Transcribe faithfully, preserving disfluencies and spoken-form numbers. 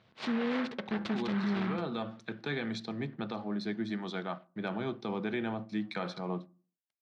Kokkuvõttes võib öelda, et tegemist on mitmetahulise küsimusega, mida mõjutavad erinevat liiki asjaolud.